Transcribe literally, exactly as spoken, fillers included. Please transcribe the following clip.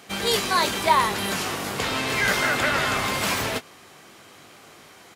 Eat my dust!